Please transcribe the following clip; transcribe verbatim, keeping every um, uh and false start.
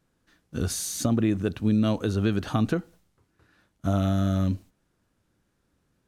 uh, somebody that we know as a vivid hunter. Um,